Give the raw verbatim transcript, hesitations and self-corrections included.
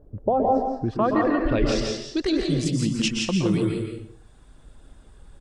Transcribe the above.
but resided in a place within easy reach of knowing.